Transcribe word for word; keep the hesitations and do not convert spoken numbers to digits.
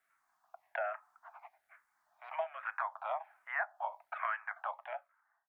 Duh. His mum was a doctor. Yep. What kind of doctor?